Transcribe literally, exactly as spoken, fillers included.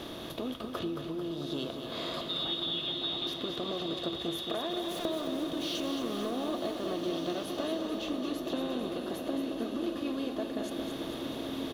только кривые. Что это может быть как-то исправится в будущем, но эта надежда растает очень быстро, как остались, как были кривые, так и остались.